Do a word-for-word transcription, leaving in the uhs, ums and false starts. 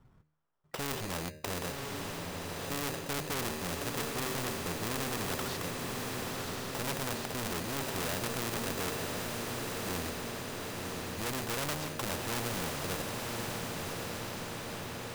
経費が一定で シーエス 提供率が過去数ヶ月で同レベルだとして、手元の資金で利益を上げているかどうか、よりドラマチックな表現をすれば